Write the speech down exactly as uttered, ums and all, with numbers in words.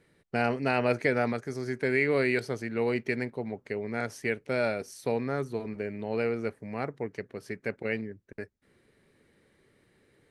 Nada, nada más que, nada más que eso sí te digo, ellos así luego ahí tienen como que unas ciertas zonas donde no debes de fumar porque pues sí te pueden,